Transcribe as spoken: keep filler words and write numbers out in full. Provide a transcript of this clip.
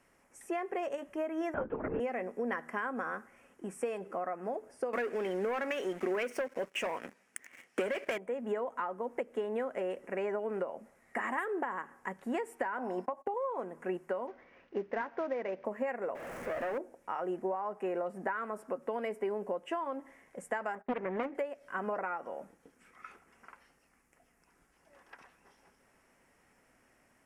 Siempre he querido dormir en una cama y se encaramó sobre un enorme y grueso colchón. De repente vio algo pequeño y redondo. ¡Caramba! ¡Aquí está mi botón!, gritó y trató de recogerlo. Pero, al igual que los demás botones de un colchón, estaba firmemente amarrado.